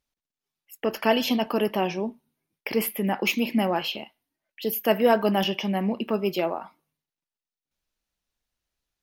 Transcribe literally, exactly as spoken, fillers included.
"Spotkali się na korytarzu, Krystyna uśmiechnęła się, przedstawiła go narzeczonemu i powiedziała."